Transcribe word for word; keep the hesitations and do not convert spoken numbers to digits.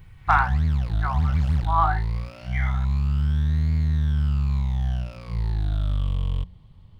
five dollar slot here.